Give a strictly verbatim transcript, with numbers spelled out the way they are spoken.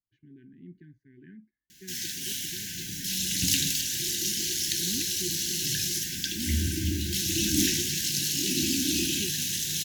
çalışmalarına imkan sağlayan